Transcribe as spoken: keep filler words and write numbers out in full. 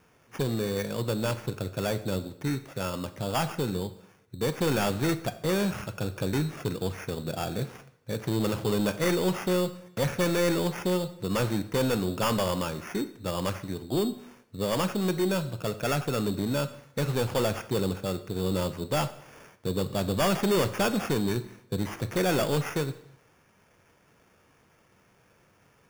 בעצם עוד ענף של כלכלה התנהגותית, שהמטרה שלו היא בעצם להביא את הערך הכלכלי של עושר באלף. בעצם אם אנחנו ננהל עושר, איך לנהל עושר, ומה זה ייתן לנו גם ברמה האישית, ברמה של ארגון, ברמה של מדינה, בכלכלה של המדינה, איך זה יכול להשפיע למשל על פריון העבודה. והדבר השני, או הצד השני, זה להסתכל על העושר